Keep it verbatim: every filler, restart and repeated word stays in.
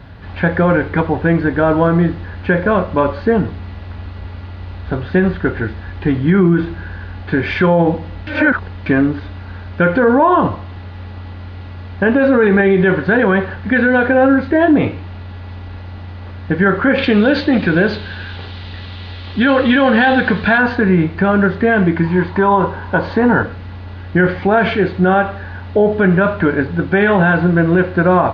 check out a couple things that God wanted me to check out about sin. Some sin scriptures to use to show Christians that they're wrong. And it doesn't really make any difference anyway, because they're not going to understand me. If you're a Christian listening to this, you don't you don't have the capacity to understand, because you're still a, a sinner. Your flesh is not opened up to it. The veil hasn't been lifted off.